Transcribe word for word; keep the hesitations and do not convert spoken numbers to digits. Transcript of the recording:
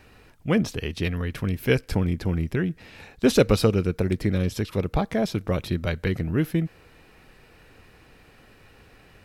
Wednesday, January twenty-fifth, twenty twenty-three. This episode of the thirty-two ninety-six Weather Podcast is brought to you by Bacon Roofing.